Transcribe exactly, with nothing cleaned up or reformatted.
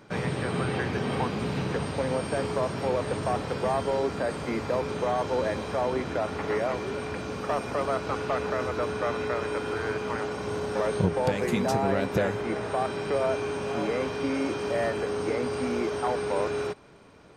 twenty-one ten, cross full up to Fox Bravo, taxi Delta Bravo and Charlie, traffic three out. Cross for left on Fox Bravo, Delta Bravo, Charlie, Delta twenty-one. Oh, banking to the right there. Taxi Foxtrot, Yankee, and Yankee Alpha.